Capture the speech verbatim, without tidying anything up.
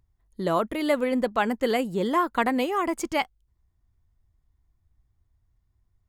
லாட்டரில விழுந்த பணத்துல எல்லா கடனையும் அடைச்சிட்டேன்.